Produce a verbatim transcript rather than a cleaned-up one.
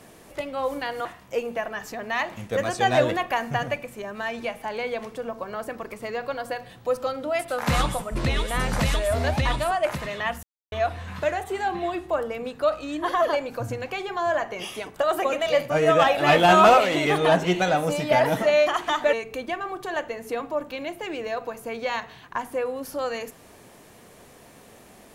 Tengo una nota internacional. internacional. Se trata de una cantante que se llama Iggy Azalea, ya muchos lo conocen porque se dio a conocer pues con duetos, ¿no? Como Nicki Minaj, entre otras. Acaba de estrenar su video, pero ha sido muy polémico, y no polémico, sino que ha llamado la atención. Estamos aquí en el estudio bailando. Bailando y nos quitan la música, sí, ya ¿no? sé, pero que llama mucho la atención porque en este video pues ella hace uso de